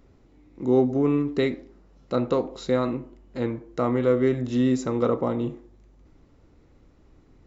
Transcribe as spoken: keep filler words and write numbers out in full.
Goh Boon Teck Tan Tock San and Thamizhavel G Sarangapani